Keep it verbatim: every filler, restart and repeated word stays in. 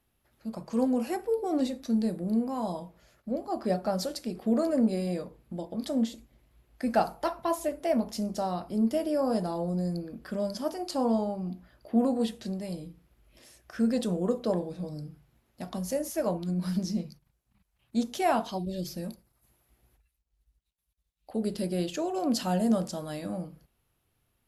그러니까 그런 걸 해보고는 싶은데 뭔가 뭔가 그 약간 솔직히 고르는 게 막 엄청 쉬- 그러니까 딱 봤을 때 막 진짜 인테리어에 나오는 그런 사진처럼 고르고 싶은데 그게 좀 어렵더라고 저는. 약간 센스가 없는 건지. 이케아 가보셨어요? 거기 되게 쇼룸 잘 해놨잖아요.